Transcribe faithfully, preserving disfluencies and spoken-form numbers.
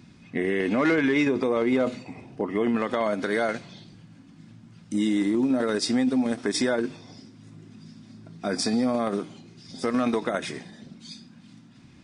Eh, no lo he leído todavía porque hoy me lo acaba de entregar, y un agradecimiento muy especial al señor Fernando Calle.